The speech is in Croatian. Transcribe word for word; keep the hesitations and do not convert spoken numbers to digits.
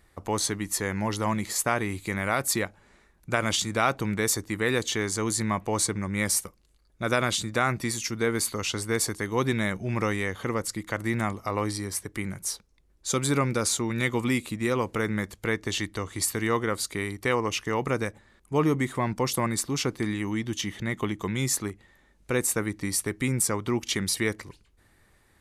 a posebice možda onih starijih generacija, današnji datum deseti veljače zauzima posebno mjesto. Na današnji dan tisuću devetsto šezdesete. godine umro je hrvatski kardinal Alojzije Stepinac. S obzirom da su njegov lik i djelo predmet pretežito historiografske i teološke obrade, volio bih vam, poštovani slušatelji, u idućih nekoliko misli predstaviti Stepinca u drugčijem svjetlu.